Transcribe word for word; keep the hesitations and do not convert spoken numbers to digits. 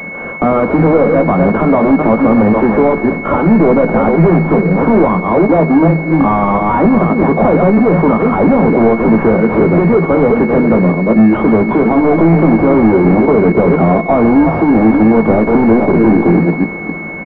呃，其实我也采访人看到了一条传闻，是说韩国的甲级店总数啊，要比啊挨打这个快餐店数呢还要多，是不是？是的，这个传言是真的吗？嗯，是的，据韩国公正交易委员会的调查，二零一七年全国炸鸡人口数据。